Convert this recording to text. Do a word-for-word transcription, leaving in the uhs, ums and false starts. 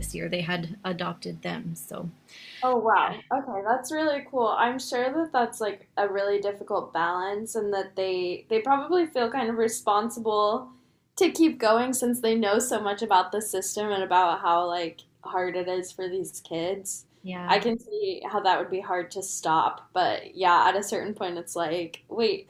this year. They had adopted them. So, oh wow, okay, that's really cool. I'm sure that that's like a really difficult balance, and that they they probably feel kind of responsible to keep going since they know so much about the system and about how like hard it is for these kids. Yeah, I can see how that would be hard to stop, but yeah, at a certain point it's like, wait,